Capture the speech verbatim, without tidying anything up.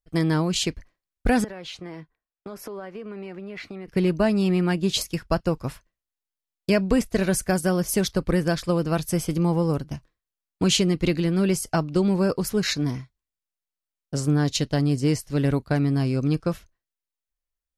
на ощупь, прозрачная, но с уловимыми внешними колебаниями магических потоков. Я быстро рассказала все, что произошло во дворце Седьмого Лорда. Мужчины переглянулись, обдумывая услышанное. «Значит, они действовали руками наемников